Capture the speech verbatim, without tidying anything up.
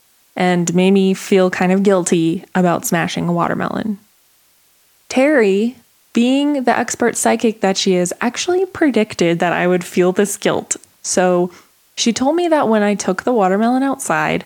and made me feel kind of guilty about smashing a watermelon. Terry, being the expert psychic that she is, actually predicted that I would feel this guilt. So she told me that when I took the watermelon outside,